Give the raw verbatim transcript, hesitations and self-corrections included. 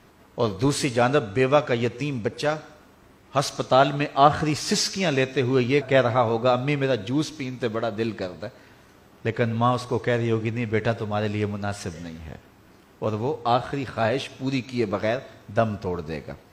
और दूसरी जानब बेवा का यतीम बच्चा हस्पताल में आखिरी सिसकियां लेते हुए ये कह रहा होगा, अम्मी मेरा जूस पीने बड़ा दिल करता है, लेकिन माँ उसको कह रही होगी, नहीं बेटा तुम्हारे लिए मुनासिब नहीं है, और वो आखिरी ख्वाहिश पूरी किए बगैर दम तोड़ देगा।